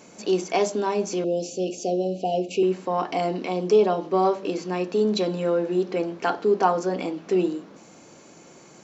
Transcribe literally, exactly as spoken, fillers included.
is S nine zero six seven five three four M and date of birth is nineteen January two thousand three.